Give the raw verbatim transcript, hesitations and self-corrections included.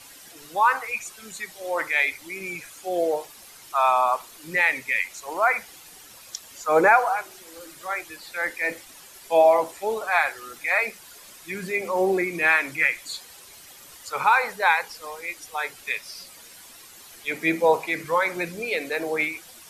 one exclusive OR gate, we need four uh, NAND gates, alright? So now I'm drawing this circuit for full adder, okay? Using only NAND gates. So how is that? So it's like this. You people keep drawing with me, and then we